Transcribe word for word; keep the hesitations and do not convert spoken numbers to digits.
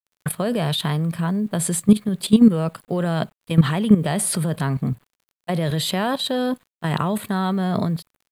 Erfolge erscheinen kann, das ist nicht nur Teamwork oder dem Heiligen Geist zu verdanken. Bei der Recherche, bei Aufnahme und